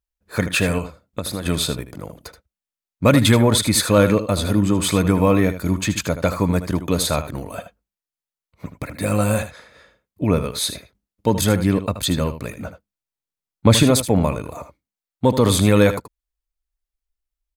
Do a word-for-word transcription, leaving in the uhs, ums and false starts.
Chrčel a snažil se vypnout. Muddy Jaworski schlédl a s hrůzou sledoval, jak ručička tachometru klesá k nule. Prdele, ulevil si. Podřadil a přidal plyn. Mašina zpomalila. Motor zněl jako